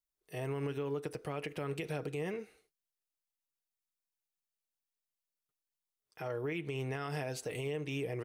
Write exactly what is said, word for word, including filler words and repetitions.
And when we go look at the project on GitHub again, our README now has the A M D and